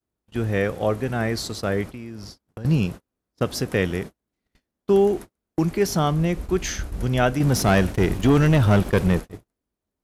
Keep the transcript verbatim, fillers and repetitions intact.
جو ہے organise societies بنی سب سے پہلے، تو ان کے سامنے کچھ بنیادی مسائل تھے جو انہوں نے حل کرنے تھے.